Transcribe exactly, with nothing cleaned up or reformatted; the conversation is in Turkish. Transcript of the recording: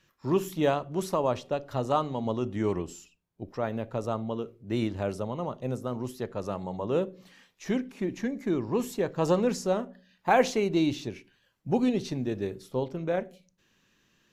Rusya bu savaşta kazanmamalı diyoruz. Ukrayna kazanmalı değil her zaman ama en azından Rusya kazanmamalı. Çünkü, çünkü Rusya kazanırsa her şey değişir. Bugün için dedi Stoltenberg,